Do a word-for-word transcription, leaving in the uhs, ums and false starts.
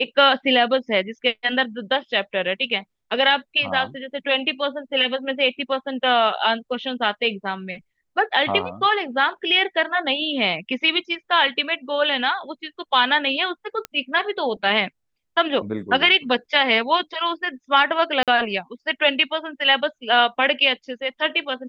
एक सिलेबस है जिसके अंदर दस चैप्टर है, ठीक है। अगर आपके हिसाब हाँ से जैसे ट्वेंटी परसेंट सिलेबस में से एट्टी परसेंट क्वेश्चन आते हैं एग्जाम में, बट अल्टीमेट हाँ गोल एग्जाम क्लियर करना नहीं है। किसी भी चीज का अल्टीमेट गोल है ना, उस चीज को पाना नहीं है, उससे कुछ सीखना भी तो होता है। समझो, बिल्कुल अगर एक बिल्कुल। बच्चा है वो, चलो उसने स्मार्ट वर्क लगा लिया, उसने ट्वेंटी परसेंट सिलेबस पढ़ के अच्छे से थर्टी परसेंट